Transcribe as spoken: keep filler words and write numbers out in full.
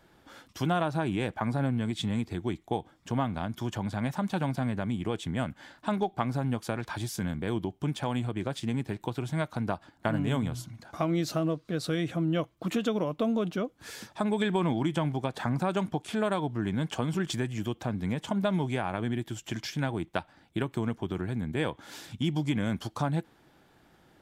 두 나라 사이에 방산협력이 진행이 되고 있고 조만간 두 정상의 삼 차 정상회담이 이루어지면 한국 방산 역사를 다시 쓰는 매우 높은 차원의 협의가 진행이 될 것으로 생각한다라는 음, 내용이었습니다. 방위산업에서의 협력 구체적으로 어떤 거죠? 한국, 일본은 우리 정부가 장사정포 킬러라고 불리는 전술지대지 유도탄 등의 첨단 무기의 아랍에미리트 수출을 추진하고 있다. 이렇게 오늘 보도를 했는데요. 이 무기는 북한 핵